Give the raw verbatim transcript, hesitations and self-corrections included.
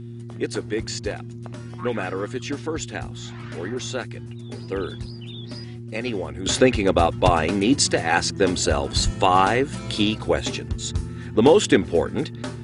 It's a big step, no matter if it's your first house, or your second, or third. Anyone who's thinking about buying needs to ask themselves five key questions. The most important,